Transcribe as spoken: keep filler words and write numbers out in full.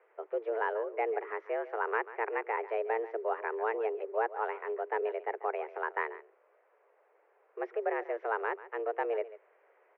tujuh lalu dan berhasil selamat karena keajaiban sebuah ramuan yang dibuat oleh anggota militer Korea Selatan. Meski berhasil selamat, anggota militer